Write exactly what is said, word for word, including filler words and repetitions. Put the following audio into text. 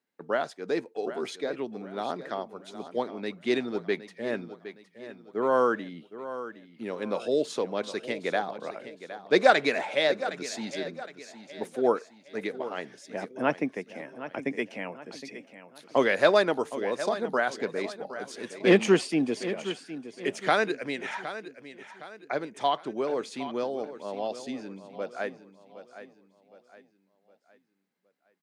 Nebraska. They've overscheduled the non-conference to the point when they get into the Big Ten, they're already, you know, in the hole so much they can't get out. Right? They got to get ahead of the season before they get behind the season. Yeah, and I think they can. I think they can with this team. Okay, headline number four. Let's talk Nebraska baseball. It's it's interesting discussion. Interesting discussion. It's kind of. I mean, it's kind of. I mean, it's kind of. I haven't talked to Will or seen Will um, all season, but I.